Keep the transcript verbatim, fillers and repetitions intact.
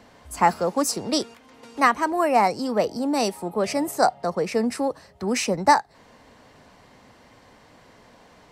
才合乎情理。哪怕墨染一尾衣袂拂过身侧，都会生出毒神的